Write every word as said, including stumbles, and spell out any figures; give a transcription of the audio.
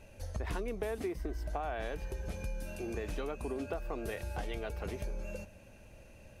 The hanging belt is inspired in the yoga kurunta from the Iyengar tradition.